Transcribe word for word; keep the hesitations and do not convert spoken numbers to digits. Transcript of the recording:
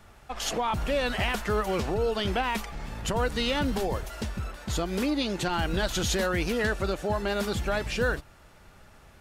Swapped in after it was rolling back toward the end board. Some meeting time necessary here for the four men in the striped shirt.